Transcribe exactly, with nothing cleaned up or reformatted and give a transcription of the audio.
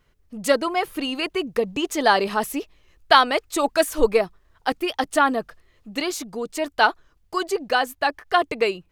ਜਦੋਂ ਮੈਂ ਫ੍ਰੀਵੇਅ 'ਤੇ ਗੱਡੀ ਚੱਲਾ ਰਿਹਾ ਸੀ ਤਾਂ ਮੈਂ ਚੌਕਸ ਹੋ ਗਿਆ ਅਤੇ ਅਚਾਨਕ ਦਰਿਸ਼ਗੋਚਰਤਾ ਕੁੱਝ ਗਜ਼ ਤੱਕ ਘਟ ਗਈ।